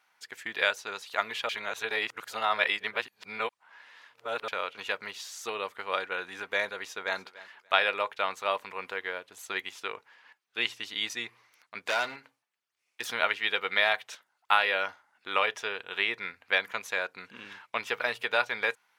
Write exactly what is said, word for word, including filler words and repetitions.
Das gefühlt erste, was ich angeschaut habe, als ich so Name, ey, den no. Und ich habe mich so drauf gefreut, weil diese Band habe ich so während beider Lockdowns rauf und runter gehört. Das ist wirklich so richtig easy. Und dann ist mir, habe ich wieder bemerkt, ah ja, Leute reden während Konzerten. Mhm. Und ich habe eigentlich gedacht, in den letzten